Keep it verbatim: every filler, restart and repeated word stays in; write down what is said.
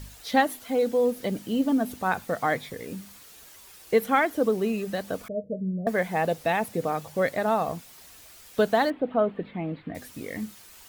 chess tables, and even a spot for archery. It's hard to believe that the park has never had a basketball court at all, but that is supposed to change next year.